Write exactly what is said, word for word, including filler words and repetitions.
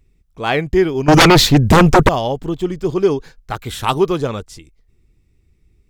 ক্লায়েন্টের অনুদানের সিদ্ধান্তটা অপ্রচলিত হলেও তাকে স্বাগত জানাচ্ছি।